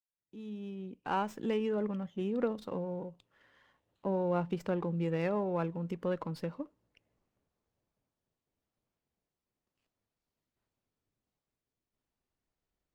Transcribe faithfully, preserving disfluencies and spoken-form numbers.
¿Y has leído algunos libros o, o has visto algún video o algún tipo de consejo?